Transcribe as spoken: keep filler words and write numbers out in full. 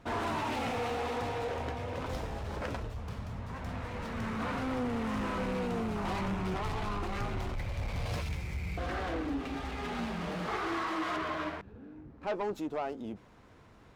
泰丰集团以